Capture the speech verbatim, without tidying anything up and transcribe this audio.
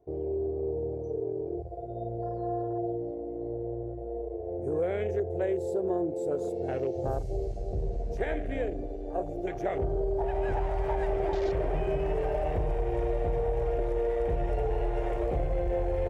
You earned your place amongst us, Battlepop. Champion of the jungle.